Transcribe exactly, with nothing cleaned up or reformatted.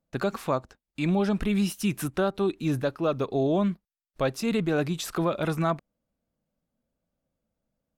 Это как факт. И можем привести цитату из доклада ООН «Потеря биологического разнообразия».